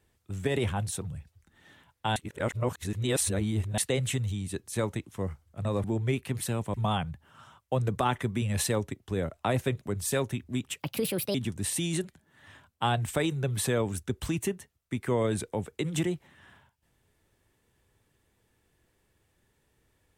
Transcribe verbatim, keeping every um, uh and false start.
very handsomely. And there's near say an extension. He's at Celtic for another. Will make himself a man on the back of being a Celtic player. I think when Celtic reach a crucial stage of the season and find themselves depleted because of injury,